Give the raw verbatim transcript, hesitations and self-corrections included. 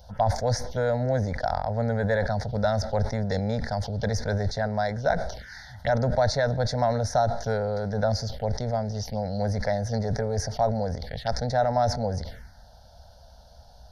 a fost muzica, având în vedere că am făcut dans sportiv de mic, am făcut treisprezece ani mai exact, iar după aceea, după ce m-am lăsat de dansul sportiv, am zis nu, muzica e în sânge, trebuie să fac muzică și atunci a rămas muzica.